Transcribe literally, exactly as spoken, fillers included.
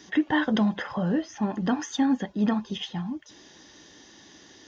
La plupart d'entre eux sont d'anciens identifiants